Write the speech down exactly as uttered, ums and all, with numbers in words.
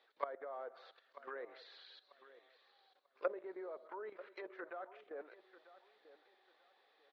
by God's grace. Let me give you a brief introduction